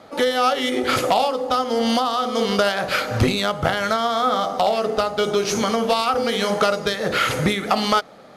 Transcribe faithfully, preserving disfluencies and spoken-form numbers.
के आई औरतां नूं मान हुंदा है धियां भैणां औरतां ते दुश्मन वार नहीं करदे भी अम्मा